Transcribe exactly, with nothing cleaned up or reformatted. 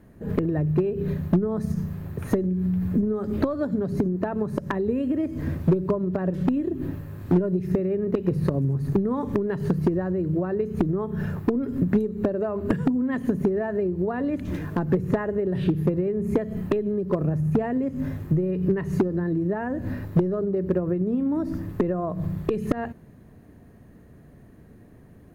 en la que nos, se, no, todos nos sintamos alegres de compartir lo diferente que somos, no una sociedad de iguales, sino un, perdón, una sociedad de iguales a pesar de las diferencias étnico-raciales, de nacionalidad, de dónde provenimos, pero esa